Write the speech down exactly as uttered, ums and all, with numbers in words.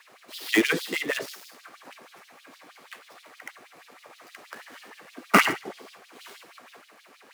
印です。